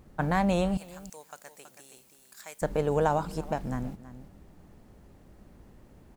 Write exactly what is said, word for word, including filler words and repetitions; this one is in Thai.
ก่อนหน้านี้ยังเห็นทำตัวปกติดีใครจะไปรู้เราว่าเขาคิดแบบนั้น